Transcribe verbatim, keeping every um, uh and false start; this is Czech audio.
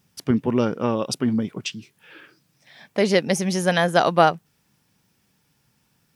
Aspoň podle, uh, aspoň v mých očích. Takže myslím, že za nás za oba